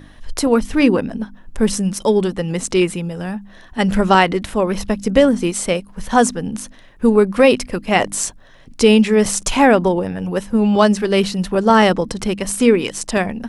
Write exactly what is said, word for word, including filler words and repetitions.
Two or three women, persons older than Miss Daisy Miller, and provided for respectability's sake with husbands, who were great coquettes, dangerous, terrible women with whom one's relations were liable to take a serious turn.